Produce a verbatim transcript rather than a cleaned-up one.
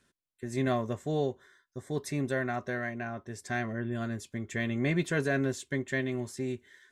because you know the full the full teams aren't out there right now at this time early on in spring training. Maybe towards the end of spring training we'll see